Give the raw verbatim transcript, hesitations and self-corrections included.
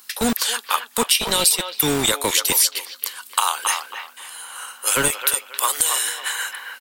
a počíná si tu jako vždycky. Ale, hlejte, pane,